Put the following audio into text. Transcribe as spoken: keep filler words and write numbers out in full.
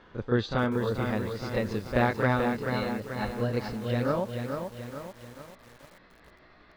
The first timers who had extensive background in athletics in general.